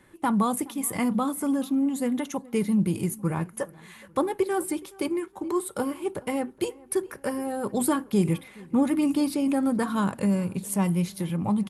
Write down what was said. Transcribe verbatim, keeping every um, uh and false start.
Yani bazı kes, e, bazılarının üzerinde çok derin bir iz bıraktı. Bana biraz Zeki Demirkubuz e, hep e, bir tık e, uzak gelir. Nuri Bilge Ceylan'ı daha e, içselleştiririm. Onu